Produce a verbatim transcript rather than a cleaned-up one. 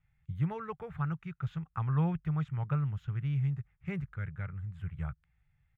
یمو لُکو فنُک یہ قسم عملو تم ٲسۍ مۄغل مصوری ہٕنٛدۍ ہیٚنٛدۍ کٲرگرن ہٕنٛدۍ ذُریات۔